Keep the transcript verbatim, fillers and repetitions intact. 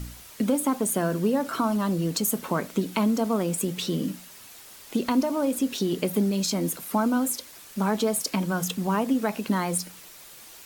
This episode, we are calling on you to support the N double A C P. The N double A C P is the nation's foremost, largest, and most widely recognized